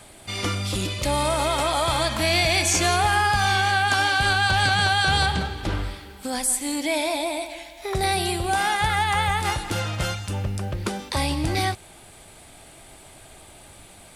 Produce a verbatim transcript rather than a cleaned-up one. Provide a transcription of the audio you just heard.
忘れないわ I never